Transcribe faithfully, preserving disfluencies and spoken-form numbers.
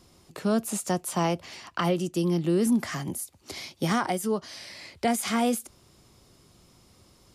kürzester Zeit all die Dinge lösen kannst. Ja, also das heißt,